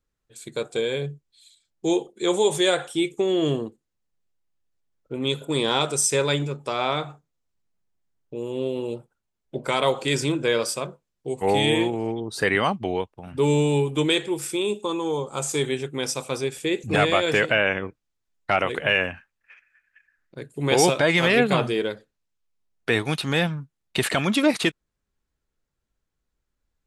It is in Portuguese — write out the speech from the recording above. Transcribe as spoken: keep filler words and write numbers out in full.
Fica até. Pô, eu vou ver aqui com, com minha cunhada se ela ainda tá com o karaokezinho dela, sabe? Porque Ou seria uma boa, pô. do, do meio pro fim, quando a cerveja começa a fazer efeito, Já né? A bateu. gente, É, o cara, aí, é. aí Ou começa pegue a mesmo, brincadeira. pergunte mesmo, que fica muito divertido.